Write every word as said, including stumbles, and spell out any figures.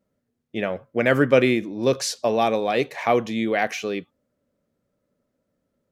you know, when everybody looks a lot alike, how do you actually